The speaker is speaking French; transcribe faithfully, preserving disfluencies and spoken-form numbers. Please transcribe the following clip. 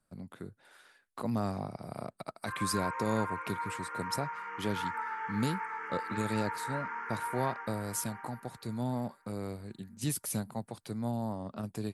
Donc, euh, quand on m'a accusé à tort ou quelque chose comme ça, j'agis. Mais euh, les réactions, parfois, euh, c'est un comportement. Euh, ils disent que c'est un comportement euh, intellectuel.